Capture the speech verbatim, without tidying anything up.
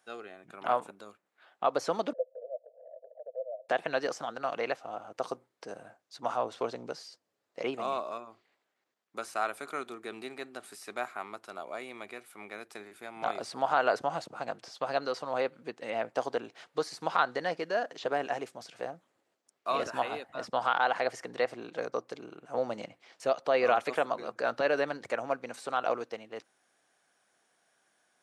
الدوري يعني كانوا معاهم في الدوري. اه بس هم دول انت عارف النادي اصلا عندنا قليله، فاعتقد سموحه وسبورتنج بس تقريبا يعني. اه اه بس على فكره دول جامدين جدا في السباحه عامه او اي مجال في المجالات اللي فيها ميه. لا سموحه لا سموحه سموحه جامده سموحه جامده اصلا، وهي بت... يعني بتاخد ال... بص سموحه عندنا كده شبه الاهلي في مصر، فاهم؟ اه ده حقيقه. سموحه اعلى حاجه في اسكندريه في الرياضات عموما يعني، سواء طايره على فكره م... طايره دايما كانوا هم اللي بينافسونا على الاول والثاني.